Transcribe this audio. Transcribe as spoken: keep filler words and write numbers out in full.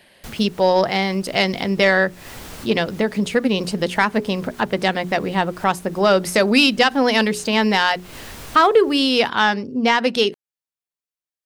people and, and, and they're, you know, they're contributing to the trafficking epidemic that we have across the globe. So we definitely understand that. How do we um, navigate